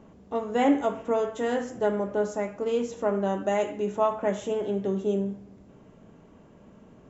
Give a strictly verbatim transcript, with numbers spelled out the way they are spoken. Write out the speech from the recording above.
a van approaches the motorcyclist from the back before crashing into him